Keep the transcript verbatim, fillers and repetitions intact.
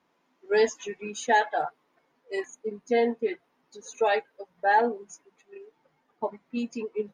Res judicata is intended to strike a balance between competing interests.